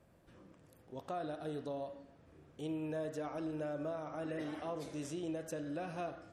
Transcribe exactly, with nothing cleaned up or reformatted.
وقال أيضا إنا جعلنا ما على الأرض زينة لها